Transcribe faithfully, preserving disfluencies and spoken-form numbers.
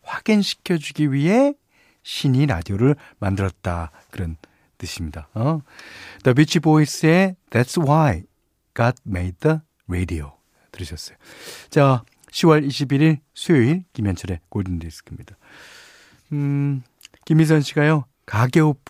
확인시켜주기 위해 신이 라디오를 만들었다. 그런 뜻입니다. 어? The Beach Boys의 That's Why God Made the Radio 들으셨어요. 자, 시월 이십일일 수요일 김현철의 골든디스크입니다. 음, 김희선 씨가요. 가게 오픈